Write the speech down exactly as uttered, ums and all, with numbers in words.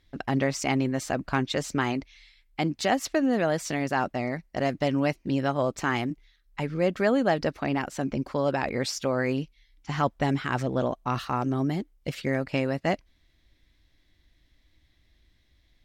of understanding the subconscious mind. And just for the listeners out there that have been with me the whole time, I would really love to point out something cool about your story to help them have a little aha moment, if you're okay with it.